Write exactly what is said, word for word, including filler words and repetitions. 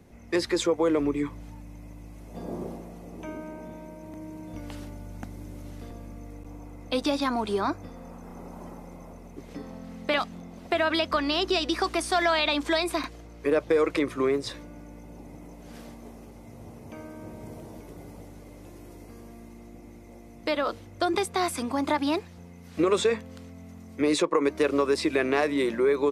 Es que su abuelo murió. ¿Ella ya murió? Pero, pero hablé con ella y dijo que solo era influenza. Era peor que influenza. Pero, ¿dónde está? ¿Se encuentra bien? No lo sé. Me hizo prometer no decirle a nadie y luego